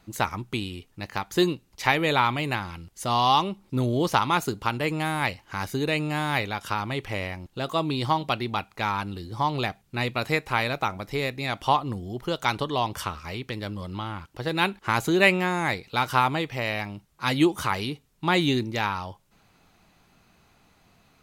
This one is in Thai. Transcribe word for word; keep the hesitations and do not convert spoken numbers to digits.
สามปีนะครับซึ่งใช้เวลาไม่นานสองหนูสามารถสืบพันธุ์ได้ง่ายหาซื้อได้ง่ายราคาไม่แพงแล้วก็มีห้องปฏิบัติการหรือห้องแลบในประเทศไทยและต่างประเทศเนี่ยเพาะหนูเพื่อการทดลองขายเป็นจำนวนมากเพราะฉะนั้นหาซื้อได้ง่ายราคาไม่แพงอายุไขไม่ยืนยาว